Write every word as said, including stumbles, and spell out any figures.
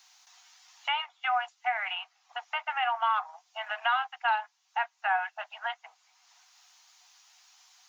James Joyce parodied the sentimental novel in the Nausicaa episode of Ulysses.